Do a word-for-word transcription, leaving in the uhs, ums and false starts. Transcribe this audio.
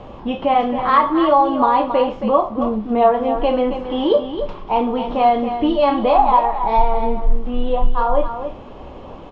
You can add me on my Facebook, Marilyn Kaminsky, and we can P M there and see how it's